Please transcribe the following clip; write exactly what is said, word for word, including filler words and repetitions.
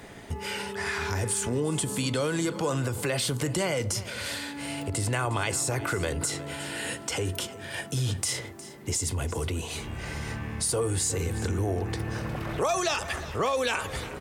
I have sworn to feed only upon the flesh of the dead. It is now my sacrament. Take, eat. This is my body. So saith the Lord. Roll up! Roll up!